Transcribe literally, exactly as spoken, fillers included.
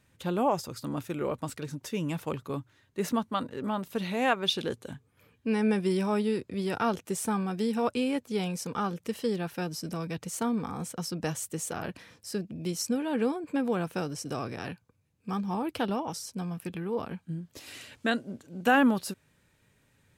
kalas också när man fyller år. Att man ska liksom tvinga folk. Och, det är som att man, man förhäver sig lite. Nej, men vi har ju vi har alltid samma. Vi har är ett gäng som alltid firar födelsedagar tillsammans. Alltså bästisar. Så vi snurrar runt med våra födelsedagar. Man har kalas när man fyller år. Mm. Men däremot så